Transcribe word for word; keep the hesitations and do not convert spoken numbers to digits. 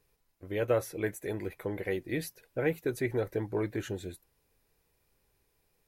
Wer das letztendlich konkret ist, richtet sich nach dem politischen System.